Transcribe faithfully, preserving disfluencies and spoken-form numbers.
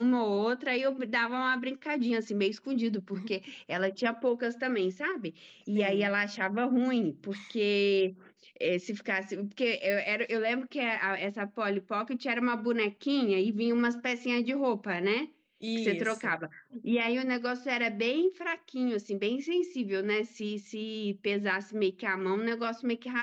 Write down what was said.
uma ou outra, aí eu dava uma brincadinha, assim, meio escondido, porque ela tinha poucas também, sabe? E aí Sim. ela achava ruim, porque eh, se ficasse. Porque eu, era, eu lembro que a- essa Polly Pocket era uma bonequinha e vinha umas pecinhas de roupa, né? Que você Isso. trocava. E aí o negócio era bem fraquinho, assim, bem sensível, né? Se, se pesasse meio que a mão, o negócio meio que